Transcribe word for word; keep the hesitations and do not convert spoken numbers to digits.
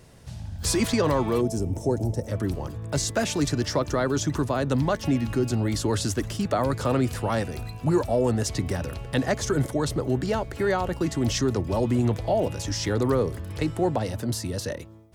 Safety on our roads is important to everyone, especially to the truck drivers who provide the much-needed goods and resources that keep our economy thriving. We're all in this together, and extra enforcement will be out periodically to ensure the well-being of all of us who share the road. Paid for by F M C S A.